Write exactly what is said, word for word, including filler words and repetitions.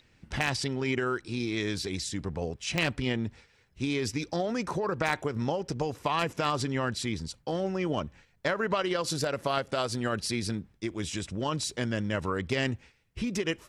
passing leader. He is a Super Bowl champion. He is the only quarterback with multiple five thousand yard seasons. Only one. Everybody else has had a five thousand yard season. It was just once and then never again. He did it